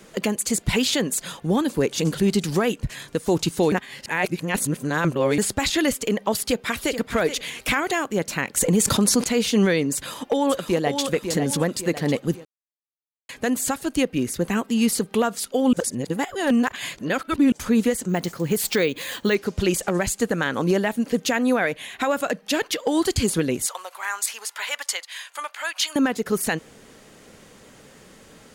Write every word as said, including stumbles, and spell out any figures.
against his patients, one of which included rape. The forty-four the specialist in osteopathic approach carried out the attacks in his consultation rooms. All of the alleged All victims the went to the clinic with then suffered the abuse without the use of gloves or previous medical history. Local police arrested the man on the eleventh of January. However, a judge ordered his release on the grounds he was prohibited from approaching the medical centre.